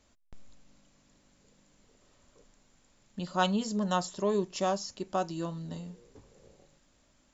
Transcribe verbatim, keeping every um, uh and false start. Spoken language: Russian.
механизмы на стройучастке подъемные